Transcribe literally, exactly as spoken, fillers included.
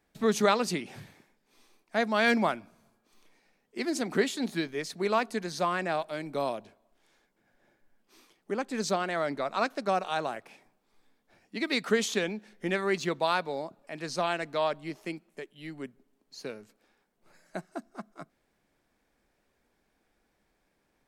Spirituality. I have my own one. Even some Christians do this. We like to design our own God. We like to design our own God. I like the God I like. You can be a Christian who never reads your Bible and design a God you think that you would serve.